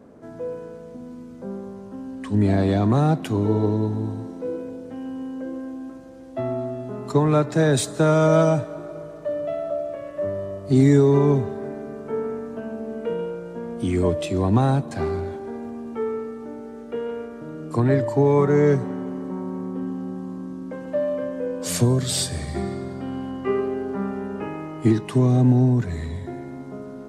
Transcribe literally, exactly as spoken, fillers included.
Tu mi hai amato con la testa, io, io ti ho amata con il cuore, forse il tuo amore